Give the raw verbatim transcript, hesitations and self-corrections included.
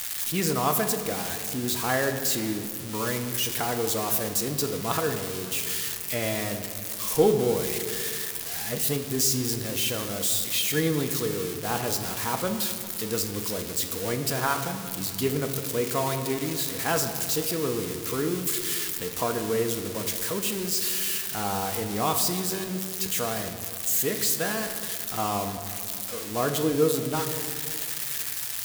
He's an offensive guy. He was hired to bring Chicago's offense into the modern age. And, oh boy, I think this season has shown us extremely clearly that has not happened. It doesn't look like it's going to happen. He's given up the play calling duties. It hasn't particularly improved. They parted ways with a bunch of coaches uh, in the offseason to try and fix that. Um, largely those have not